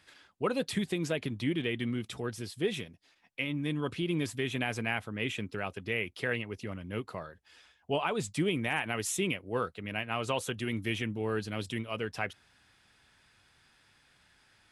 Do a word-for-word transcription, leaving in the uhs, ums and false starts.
what are the two things I can do today to move towards this vision? And then repeating this vision as an affirmation throughout the day, carrying it with you on a note card. Well, I was doing that and I was seeing it work. I mean, I, and I was also doing vision boards and I was doing other types